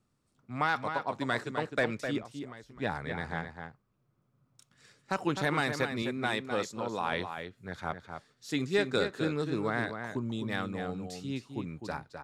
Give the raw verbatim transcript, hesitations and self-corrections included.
มากกว่าต้อง optimize คือต้องเต็มที่ทุกอย่างเนี่ยนะฮะถ้าคุณใช้ mindset นี้ใน personal life นะครับสิ่งที่จะเกิดขึ้นก็คือว่าคุณมีแนวโน้มที่คุณจะ